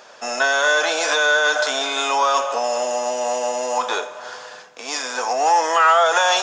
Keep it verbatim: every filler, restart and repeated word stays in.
النار ذات الوقود إذ هم عليها